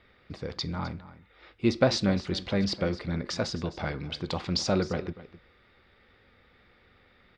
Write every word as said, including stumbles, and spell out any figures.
thirty-nine. He is best known for his plain-spoken and accessible poems that often celebrate the